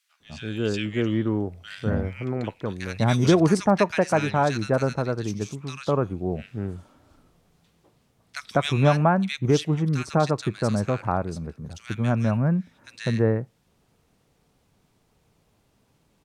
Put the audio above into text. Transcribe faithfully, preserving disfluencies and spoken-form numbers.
이게 이게 위로 네, 한 명밖에 없네. 한 이백오십 타석 때까지 잘 유지하던 타자들이 이제 뚝뚝 떨어지고 음. 딱 두 명만 이백구십육 타석 득점에서 사 할을 넘겼습니다. 그 중에 한 명은 현재